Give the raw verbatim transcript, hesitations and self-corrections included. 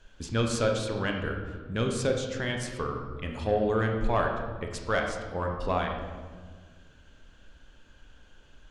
There's no such surrender, no such transfer, in whole or in part, expressed or implied.